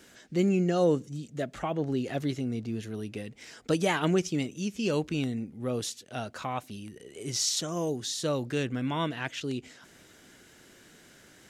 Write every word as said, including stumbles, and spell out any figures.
then you know that probably everything they do is really good. But yeah, I'm with you, man. Ethiopian roast uh, coffee is so, so good. My mom actually,